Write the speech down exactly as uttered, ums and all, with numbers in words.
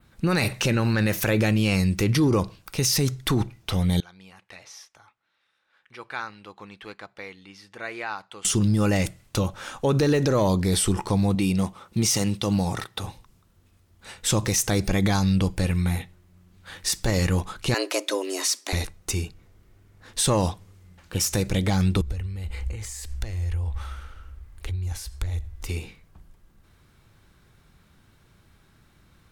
Non è che non me ne frega niente, giuro che sei tutto nella mia testa. Giocando con i tuoi capelli, sdraiato sul mio letto, ho delle droghe sul comodino, mi sento morto. So che stai pregando per me. Spero che anche tu mi aspetti. So che stai pregando per me e spero che mi aspetti.